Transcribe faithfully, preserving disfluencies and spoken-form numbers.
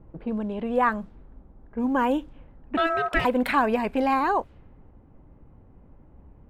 พิมพ์วันนี้หรือยังรู้ไหมเรื่องนี้กลายเป็นข่าวใหญ่ไปแล้ว